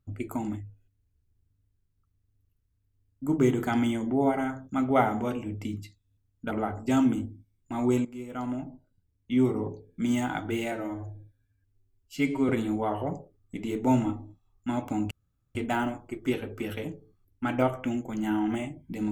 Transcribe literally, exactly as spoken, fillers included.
ki kome gubedo ka miyo bura magwar bot lutic dok lwak jami ma welgi romo euro mia abiro ci guringo woko idye boma ma opong ki dano ki pikipiki ma dok tung kunyao me